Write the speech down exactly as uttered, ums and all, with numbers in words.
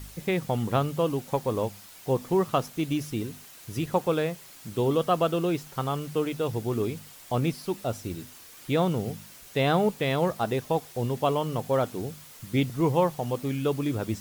সেই সম্ভ্ৰান্ত লোকসকলক কঠোৰ শাস্তি দিছিল যিসকলে দৌলতাবাদলৈ স্থানান্তৰিত হ'বলৈ অনিচ্ছুক আছিল, কিয়নো তেওঁ তেওঁৰ আদেশক অনুপালন নকৰাটো বিদ্ৰোহৰ সমতুল্য বুলি ভাবিছিল।